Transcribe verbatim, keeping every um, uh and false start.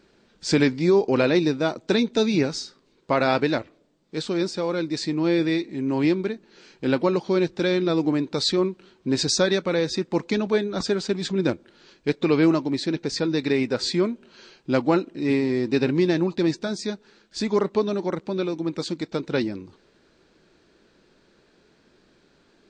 se les dio, o la ley les da, treinta días para apelar. Eso vence ahora el diecinueve de noviembre, en la cual los jóvenes traen la documentación necesaria para decir por qué no pueden hacer el servicio militar. Esto lo ve una comisión especial de acreditación, la cual eh, determina en última instancia si corresponde o no corresponde a la documentación que están trayendo.